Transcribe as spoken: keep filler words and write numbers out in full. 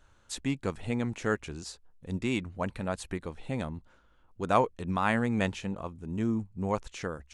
speak of Hingham churches. Indeed, one cannot speak of Hingham without admiring mention of the New North Church.